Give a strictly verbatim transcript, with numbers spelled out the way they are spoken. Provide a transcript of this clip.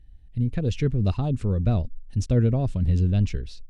and he cut a strip of the hide for a belt and started off on his adventures.